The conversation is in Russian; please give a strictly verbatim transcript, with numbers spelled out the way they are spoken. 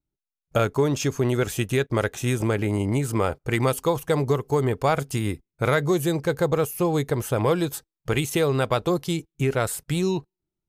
Окончив университет марксизма-ленинизма при Московском горкоме партии, Рогозин, как образцовый комсомолец, присел на потоки и распил